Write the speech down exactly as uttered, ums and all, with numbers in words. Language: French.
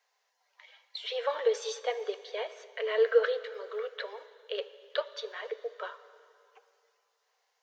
Suivant le système des pièces, l'algorithme glouton est optimal ou pas.